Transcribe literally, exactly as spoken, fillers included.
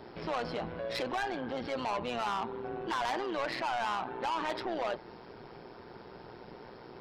坐去，谁管你这些毛病啊？哪来那么多事儿啊？然后还冲我。